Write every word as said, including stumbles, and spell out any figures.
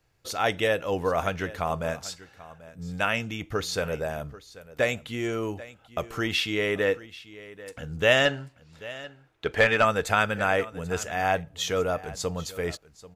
I get over one hundred comments. ninety percent of them, thank you, appreciate it. And then, depending on the time of night when this ad showed up in someone's face,